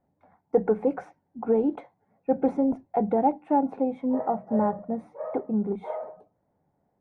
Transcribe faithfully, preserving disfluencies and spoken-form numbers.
The prefix "great" represents a direct translation of Magnus to English.